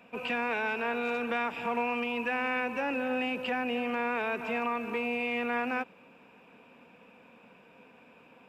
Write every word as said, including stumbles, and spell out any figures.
كان البحر مدادا لكلمات ربي لنفد